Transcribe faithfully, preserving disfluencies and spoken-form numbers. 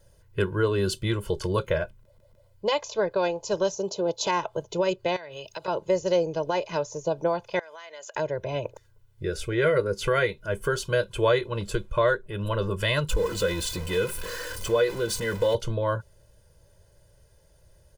It really is beautiful to look at. Next, we're going to listen to a chat with Dwight Barry about visiting the lighthouses of North Carolina's Outer Banks. Yes, we are. That's right. I first met Dwight when he took part in one of the van tours I used to give. Dwight lives near Baltimore.